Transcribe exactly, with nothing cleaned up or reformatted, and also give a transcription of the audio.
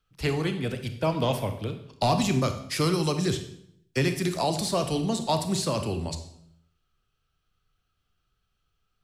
Teorim ya da iddiam daha farklı. Abicim bak şöyle olabilir. Elektrik altı saat olmaz, altmış saat olmaz.